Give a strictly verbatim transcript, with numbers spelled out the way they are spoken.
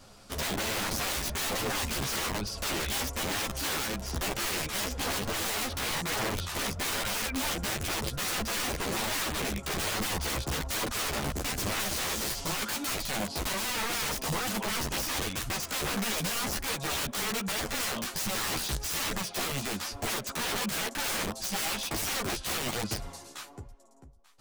Slash service changes.